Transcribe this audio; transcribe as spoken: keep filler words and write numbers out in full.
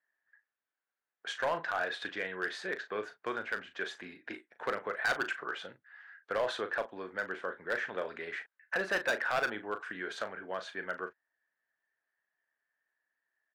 strong ties to January sixth, both both in terms of just the, the quote-unquote average person, but also a couple of members of our congressional delegation. How does that dichotomy work for you as someone who wants to be a member of